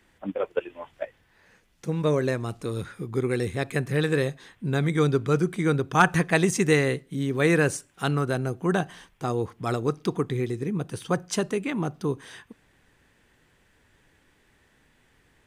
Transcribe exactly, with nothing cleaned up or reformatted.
ಸಂದರ್ಭದಲ್ಲಿ ನೋಡ್ತಾ ಇದ್ದೀವಿ. ತುಂಬ ಒಳ್ಳೆಯ ಮಾತು ಗುರುಗಳೇ. ಯಾಕೆ ಅಂತ ಹೇಳಿದರೆ ನಮಗೆ ಒಂದು ಬದುಕಿಗೆ ಒಂದು ಪಾಠ ಕಲಿಸಿದೆ ಈ ವೈರಸ್ ಅನ್ನೋದನ್ನು ಕೂಡ ತಾವು ಭಾಳ ಒತ್ತು ಕೊಟ್ಟು ಹೇಳಿದ್ರಿ. ಮತ್ತು ಸ್ವಚ್ಛತೆಗೆ ಮತ್ತು